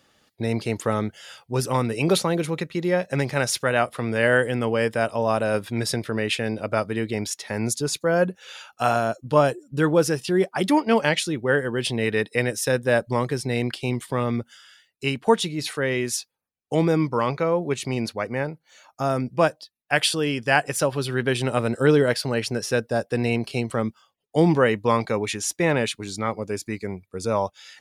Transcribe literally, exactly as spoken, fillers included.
name came from was on the English language Wikipedia, and then kind of spread out from there in the way that a lot of misinformation about video games tends to spread. Uh, but there was a theory, I don't know actually where it originated, and it said that Blanca's name came from a Portuguese phrase, homem branco, which means white man. Um, but actually that itself was a revision of an earlier explanation that said that the name came from hombre blanco, which is Spanish, which is not what they speak in Brazil.